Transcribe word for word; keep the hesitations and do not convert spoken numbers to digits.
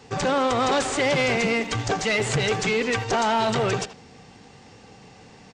से जैसे गिरता हो